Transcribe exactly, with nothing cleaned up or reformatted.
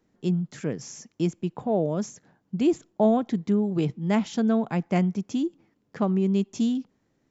interest is because this all to do with national identity, community